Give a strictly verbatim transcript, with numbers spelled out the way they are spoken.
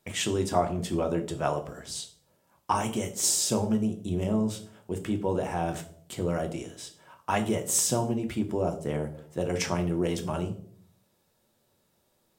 actually talking to other developers. I get so many emails with people that have killer ideas. I get so many people out there that are trying to raise money.